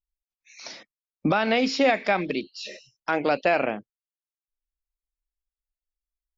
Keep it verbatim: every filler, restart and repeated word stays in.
Va néixer a Cambridge, Anglaterra.